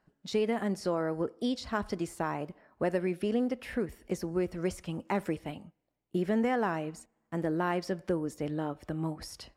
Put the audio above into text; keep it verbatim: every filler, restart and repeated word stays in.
Jada and Zora will each have to decide whether revealing the truth is worth risking everything, even their lives and the lives of those they love the most.